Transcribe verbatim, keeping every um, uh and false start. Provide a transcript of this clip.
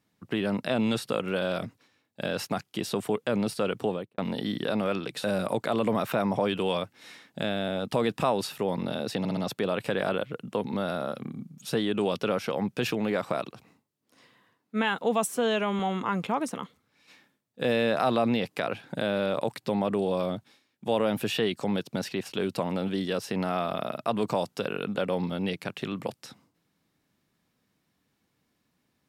blir en ännu större eh, snackis och får ännu större påverkan i N H L. Liksom. Eh, och alla de här fem har ju då eh, tagit paus från eh, sina spelarkarriärer. De eh, säger då att det rör sig om personliga skäl. Men, och vad säger de om anklagelserna? Eh, alla nekar eh, och de har då var och en för sig kommit med skriftliga uttalanden via sina advokater där de nekar till brott.